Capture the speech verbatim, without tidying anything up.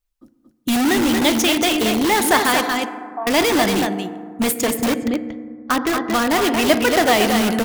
ഇന്ന് നിങ്ങൾ ചെയ്ത എല്ലാ സഹായത്തിനും വളരെ നന്ദി മിസ്റ്റർ സ്മിത്ത്. അത് വളരെ വിലപ്പെട്ടതായിരുന്നു.